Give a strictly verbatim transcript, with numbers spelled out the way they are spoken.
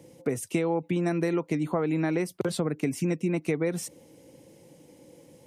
pues, ¿qué opinan de lo que dijo Avelina Lesper sobre que el cine tiene que verse